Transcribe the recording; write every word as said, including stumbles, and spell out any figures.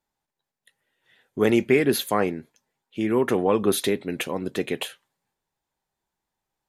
When he paid his fine, he wrote a vulgar statement on the ticket.